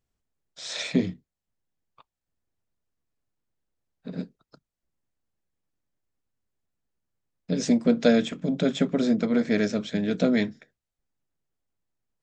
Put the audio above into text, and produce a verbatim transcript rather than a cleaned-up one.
Sí. Eh, El cincuenta y ocho punto ocho por ciento prefiere esa opción. Yo también.